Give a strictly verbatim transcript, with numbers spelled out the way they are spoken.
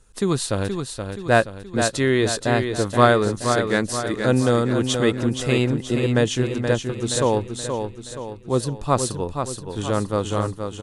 Suicide, that mysterious act of violence against the unknown which may contain in a measure the death of the soul, was impossible to Jean Valjean.